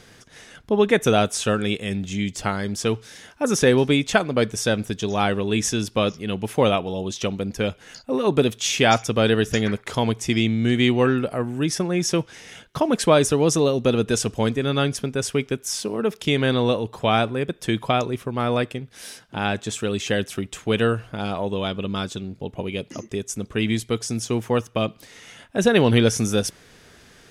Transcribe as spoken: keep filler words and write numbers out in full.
But we'll get to that certainly in due time. So, as I say, we'll be chatting about the seventh of July releases, but, you know, before that, we'll always jump into a little bit of chat about everything in the comic T V movie world recently. So, comics-wise, there was a little bit of a disappointing announcement this week that sort of came in a little quietly, a bit too quietly for my liking. Uh, just really shared through Twitter, uh, although I would imagine we'll probably get updates in the previews books and so forth. But as anyone who listens to this